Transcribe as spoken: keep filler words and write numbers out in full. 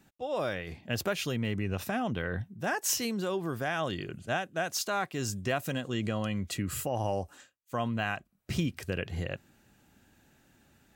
boy, especially maybe the founder, that seems overvalued. That that stock is definitely going to fall from that peak that it hit.